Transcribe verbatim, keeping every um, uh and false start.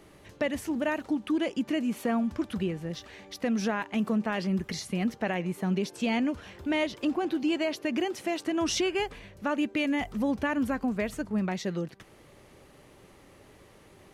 para celebrar cultura e tradição portuguesas. Estamos já em contagem decrescente para a edição deste ano, mas enquanto o dia desta grande festa não chega, vale a pena voltarmos à conversa com o embaixador de